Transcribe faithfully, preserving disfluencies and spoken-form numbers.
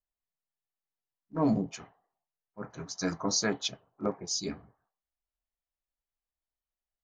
No mucho, porque usted cosecha lo que siembra.